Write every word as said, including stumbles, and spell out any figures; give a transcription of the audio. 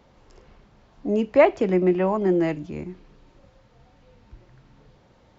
не пять или миллион энергии